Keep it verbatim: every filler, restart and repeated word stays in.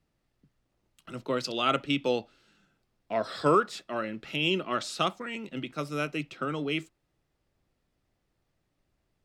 And of course, a lot of people are hurt, are in pain, are suffering, and because of that, they turn away from